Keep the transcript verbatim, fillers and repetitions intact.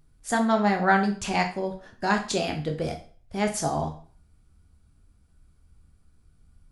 Some of my running tackle got jammed a bit. That's all.